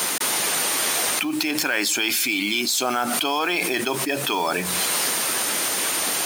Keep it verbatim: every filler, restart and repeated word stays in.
Tutti e tre i suoi figli sono attori e doppiatori.